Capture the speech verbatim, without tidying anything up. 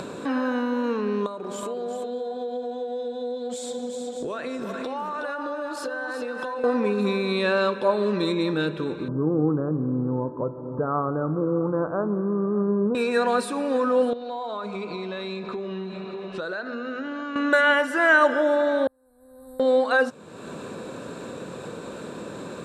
مرصوص وإذ قال موسى لقومه يا قوم لم تؤذونني وقد تعلمون أني رسول الله إليكم فلما زاغوا